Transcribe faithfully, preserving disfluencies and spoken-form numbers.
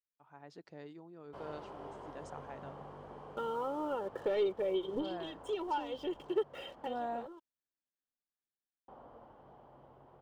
小孩还是可以拥有一个属于自己的小孩的。啊，可以可以，你这计划还是还是很好。